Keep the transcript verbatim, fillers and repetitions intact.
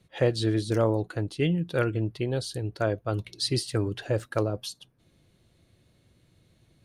Had the withdrawal continued, Argentina's entire banking system would have collapsed.